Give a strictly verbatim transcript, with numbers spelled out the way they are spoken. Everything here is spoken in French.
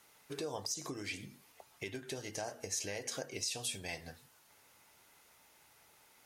Docteur en psychologie et docteur d'État ès lettres et sciences humaines.